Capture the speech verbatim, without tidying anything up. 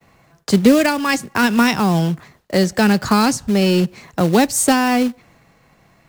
To do it on my on my own is going to cost me a website,